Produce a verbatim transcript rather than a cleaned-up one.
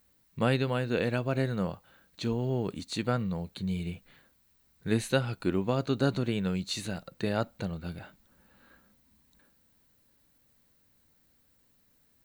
毎度毎度選ばれるのは女王一番のお気に入り、レスター伯ロバート・ダドリーの一座であったのだが、